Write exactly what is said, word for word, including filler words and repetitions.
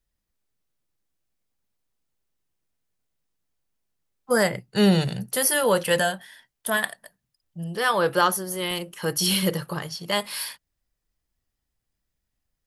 对，嗯，就是我觉得专，嗯，这样我也不知道是不是因为科技业的关系，但